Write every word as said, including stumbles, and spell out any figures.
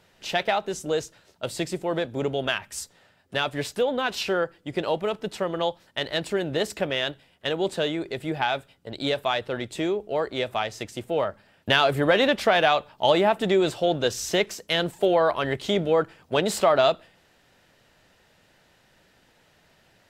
check out this list of sixty-four bit bootable Macs. Now, if you're still not sure, you can open up the terminal and enter in this command, and it will tell you if you have an E F I thirty-two or E F I sixty-four. Now, if you're ready to try it out, all you have to do is hold the six and four on your keyboard when you start up.